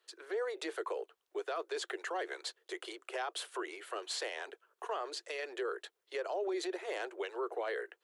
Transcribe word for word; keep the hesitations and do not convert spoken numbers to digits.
It's very difficult, without this contrivance, to keep caps free from sand, crumbs, and dirt, yet always at hand when required.